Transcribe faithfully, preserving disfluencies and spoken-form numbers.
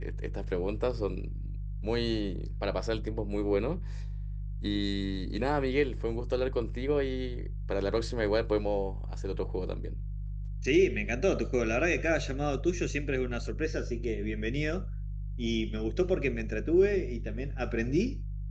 est- estas preguntas son muy, para pasar el tiempo es muy bueno. Y, y nada, Miguel, fue un gusto hablar contigo y para la próxima igual podemos hacer otro juego también. Sí, me encantó tu juego. La verdad que cada llamado tuyo siempre es una sorpresa, así que bienvenido. Y me gustó porque me entretuve y también aprendí.